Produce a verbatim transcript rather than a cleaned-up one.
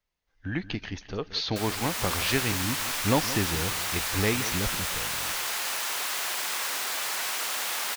Luke et Christophe sont rejoints par Jérémy, Lance César et Blaise Lafontaine.